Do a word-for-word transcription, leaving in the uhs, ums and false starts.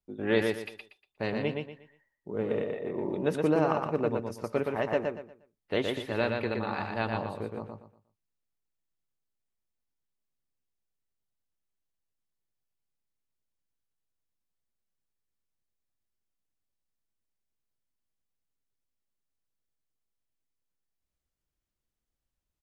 الريسك، فاهمني؟ و- والناس كلها اعتقد لما بتستقر في حياتها تعيش في سلام كده مع اهلها مع اسرتها.